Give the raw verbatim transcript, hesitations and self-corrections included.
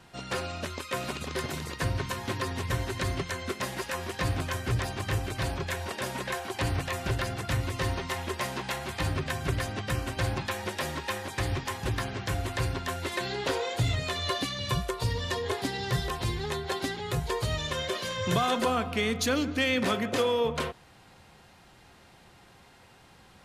बाबा के चलते भक्तों